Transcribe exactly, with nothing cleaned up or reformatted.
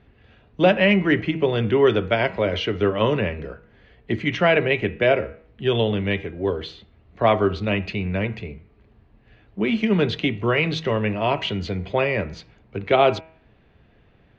Let angry people endure the backlash of their own anger. If you try to make it better, you'll only make it worse. Proverbs nineteen nineteen. We humans keep brainstorming options and plans, but God's